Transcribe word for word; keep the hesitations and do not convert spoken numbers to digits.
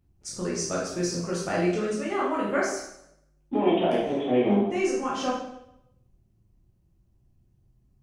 Police spokesperson Chris Bailey joins me now. Morning, Chris. Morning, Kate. Thanks for having me. These are quite shocking.